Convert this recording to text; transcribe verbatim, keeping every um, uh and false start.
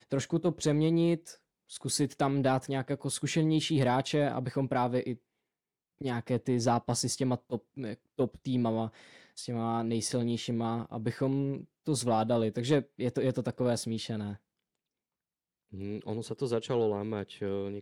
trošku to přeměnit, zkusit tam dát nějak jako zkušenější hráče, abychom právě i nějaké ty zápasy s těma top, top týmama, s těma nejsilnějšíma, abychom to zvládali. Takže je to, je to takové smíšené. Hmm, ono sa to začalo lámať